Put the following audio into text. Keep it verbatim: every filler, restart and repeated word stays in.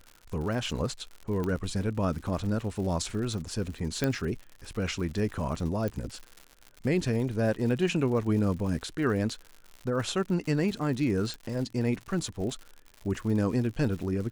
The rationalists, who are represented by the continental philosophers of the seventeenth century, especially Descartes and Leibniz, maintained that in addition to what we know by experience, there are certain innate ideas and innate principles which we know independently of